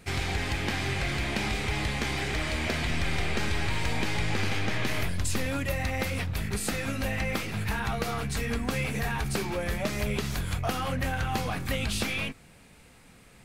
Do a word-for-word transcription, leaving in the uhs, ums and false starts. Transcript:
Today is too late. How long do we have to wait? Oh no, I think she